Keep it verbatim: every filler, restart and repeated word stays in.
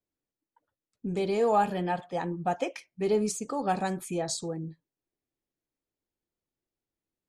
Bere oharren artean batek berebiziko garrantzia zuen.